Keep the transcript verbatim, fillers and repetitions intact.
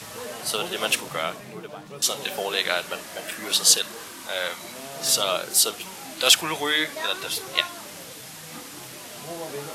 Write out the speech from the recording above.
så er det det, man skulle gøre. Nu er det bare sådan, det forelægger, at man, man fyrer sig selv. Øh, så, så der skulle ryge, eller der, ja.